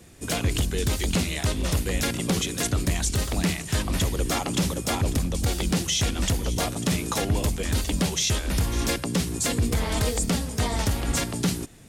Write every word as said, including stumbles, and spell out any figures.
Gotta keep it if you can. Love and emotion is the master plan. I'm talking about, I'm talking about a wonderful emotion. I'm talking about a thing called love and emotion. Tonight is the night.